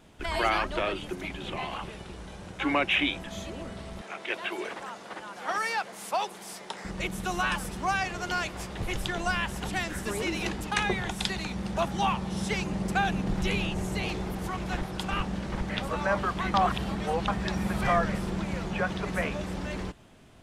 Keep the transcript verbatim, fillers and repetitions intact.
The crowd does, the meat is off. Too much heat. Now get to it. Hurry up, folks! It's the last ride of the night! It's your last chance to see the entire city of Washington, D C from the top! Remember, Pop, Wolf is the target. Just the bait.